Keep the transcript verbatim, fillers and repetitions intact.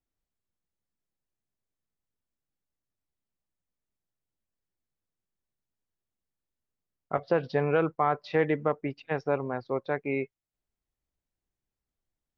अब sir general पाँच छह डिब्बा पीछे है सर, मैं सोचा कि